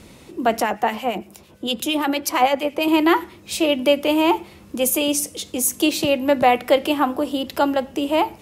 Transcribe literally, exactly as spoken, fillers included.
बचाता है। ये ट्री हमें छाया देते हैं ना, शेड देते हैं, जिससे इस इसकी शेड में बैठ करके हमको हीट कम लगती है।